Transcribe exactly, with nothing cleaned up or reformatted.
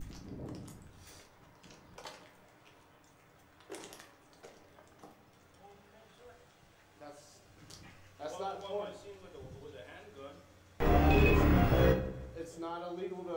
That's that's what, not what for, seems like a, with a handgun. It's not illegal to